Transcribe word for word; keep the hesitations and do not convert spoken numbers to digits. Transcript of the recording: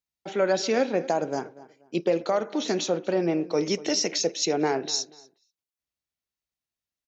La floració es retarda i pel corpus ens sorprenen collites excepcionals.